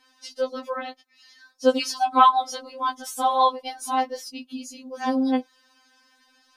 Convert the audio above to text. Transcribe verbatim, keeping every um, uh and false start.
to deliver it. So these are the problems that we want to solve inside the speakeasy. What I want